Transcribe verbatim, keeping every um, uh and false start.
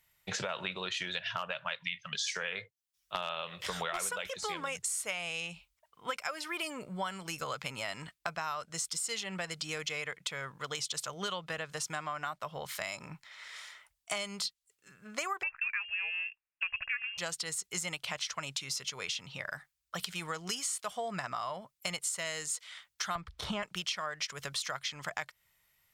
thinks about legal issues and how that might lead them astray um, from where well, I would like to see them. Some people might say, like, I was reading one legal opinion about this decision by the D O J to, to release just a little bit of this memo, not the whole thing. And they were justice is in a catch twenty-two situation here. Like, if you release the whole memo and it says Trump can't be charged with obstruction for ex-